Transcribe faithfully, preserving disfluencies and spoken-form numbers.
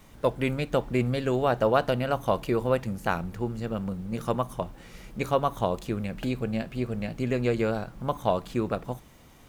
ตกดินไม่ตกดินไม่รู้อ่ะแต่ว่าตอนนี้เราขอคิวเขาไว้ถึงสามทุ่มใช่ป่ะมึงนี่เขามาขอนี่เขามาขอคิวเนี่ยพี่คนเนี้ยพี่คนเนี้ยที่เรื่องเยอะๆเขามาขอคิวแบบเขา